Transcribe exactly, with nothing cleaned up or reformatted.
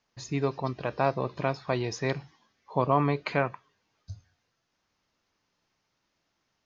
Ha sido contratado tras fallecer Jerome Kern.